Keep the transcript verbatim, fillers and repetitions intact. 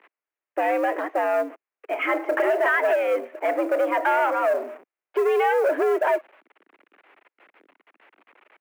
Very much so. It had to be that, that is. Everybody had their uh, role. Do we know who's...